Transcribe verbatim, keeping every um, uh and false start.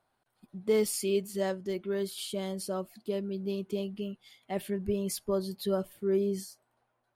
These seeds have the greatest chance of germinating after being exposed to a freeze.